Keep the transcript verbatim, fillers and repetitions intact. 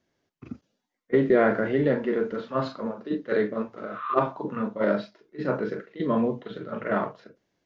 Veidi aega hiljem kirjutas Musk oma Twitteri kontole, et lahkub nõukojast, lisates, et kliimamuutused on reaalsed.